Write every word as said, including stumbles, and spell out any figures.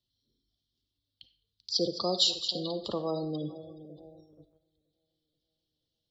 Циркач, кино про войну.